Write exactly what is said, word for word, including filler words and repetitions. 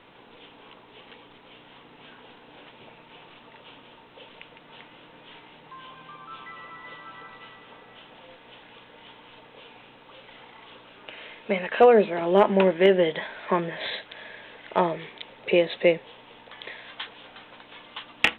Man, the colors are a lot more vivid on this um, P S P.